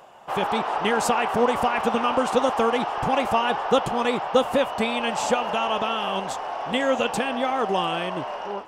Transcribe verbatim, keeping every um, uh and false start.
fifty, near side, forty-five to the numbers, to the thirty, twenty-five, the twenty, the fifteen, and shoved out of bounds near the ten-yard line.